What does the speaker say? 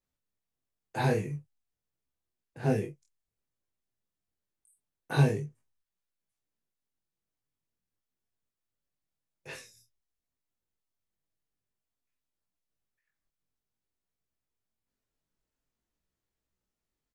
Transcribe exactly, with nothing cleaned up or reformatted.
はい。はい。はい。